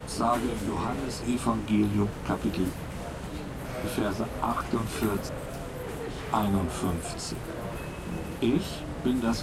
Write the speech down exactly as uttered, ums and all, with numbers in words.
Sage im Johannesevangelium, Kapitel Verse achtundvierzig, einundfünfzig. Ich bin das